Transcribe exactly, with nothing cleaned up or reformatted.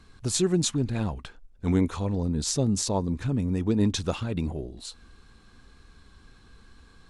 The servants went out, and when Connell and his sons saw them coming, they went into the hiding holes.